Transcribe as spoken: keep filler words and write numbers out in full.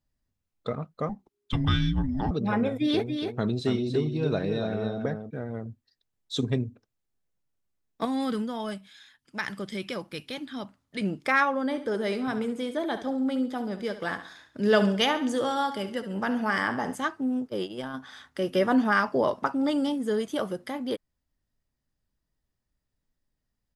có có Trong đây vẫn có bình Hòa thường Minzy á gì á. Hòa Minzy đi với lại uh, bác uh, Xuân Hinh. Ồ đúng rồi. Bạn có thấy kiểu cái kết hợp đỉnh cao luôn ấy. Tớ thấy Hòa Minzy rất là thông minh trong cái việc là lồng ghép giữa cái việc văn hóa bản sắc, cái ờ, cái cái văn hóa của Bắc Ninh ấy, giới thiệu về các địa